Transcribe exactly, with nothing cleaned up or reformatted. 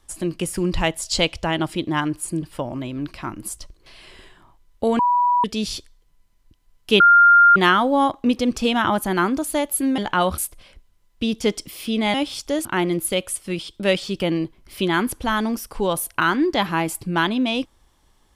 einen Gesundheitscheck deiner Finanzen vornehmen kannst. Und wenn du dich genauer mit dem Thema auseinandersetzen, weil auch bietet Finex einen sechswöchigen Finanzplanungskurs an, der heißt Moneymaker.